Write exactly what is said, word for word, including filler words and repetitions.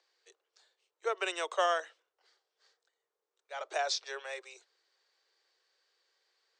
You ever been in your car? Got a passenger maybe?